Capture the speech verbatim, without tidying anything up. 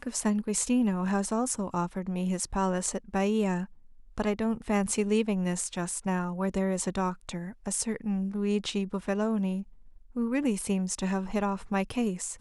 of San Cristino has also offered me his palace at Bahia, but I don't fancy leaving this just now, where there is a doctor, a certain Luigi Buffaloni, who really seems to have hit off my case.